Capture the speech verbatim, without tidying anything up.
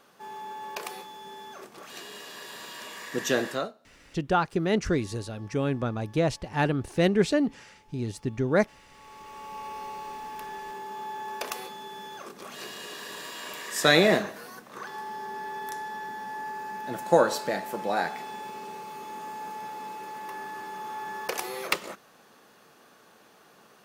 Magenta. To documentaries, as I'm joined by my guest, Adam Fenderson. He is the director. Cyan. And of course, Back for Black.